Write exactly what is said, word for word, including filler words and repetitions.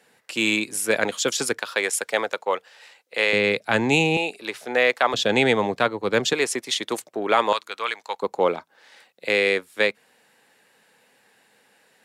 כי זה, אני חושב שזה ככה יסכם את הכל. אני לפני כמה שנים עם המותג הקודם שלי עשיתי שיתוף פעולה מאוד גדול עם קוקה קולה. ו...